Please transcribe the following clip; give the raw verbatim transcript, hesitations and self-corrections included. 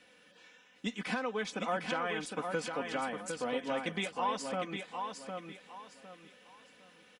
You, you kind of wish that you our giants were physical giants, giants, right? Like, it'd be awesome. Like, it'd be awesome.